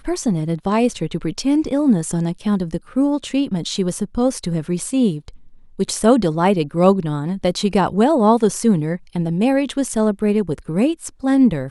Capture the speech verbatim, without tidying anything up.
person had advised her to pretend illness on account of the cruel treatment she was supposed to have received, which so delighted Grognon that she got well all the sooner, and the marriage was celebrated with great splendor